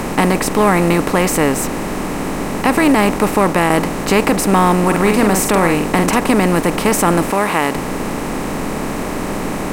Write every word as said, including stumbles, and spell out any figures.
and exploring new places. Every night before bed, Jacob's mom would read him a story and tuck him in with a kiss on the forehead.